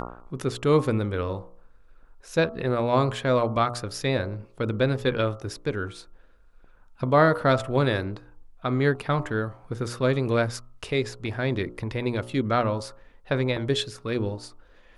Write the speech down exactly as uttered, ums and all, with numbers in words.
with a stove in the middle, set in a long shallow box of sand for the benefit of the spitters. A bar across one end, a mere counter with a sliding glass case behind it containing a few bottles having ambitious labels,